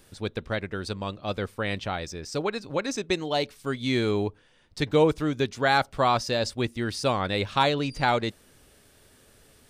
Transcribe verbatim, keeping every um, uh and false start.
with the Predators, among other franchises. So what is what has it been like for you to go through the draft process with your son, a highly touted